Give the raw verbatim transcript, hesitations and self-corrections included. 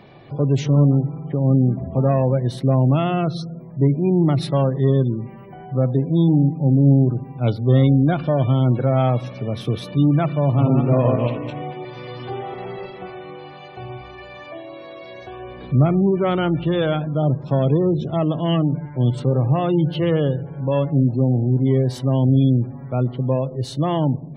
خودشون که اون خدا و اسلام است به این مسائل و به این امور از بین نخواهند رفت و سستی نخواهند داشت. من می‌دانم که در خارج الان عنصرهایی که با این جمهوری اسلامی بلکه با اسلام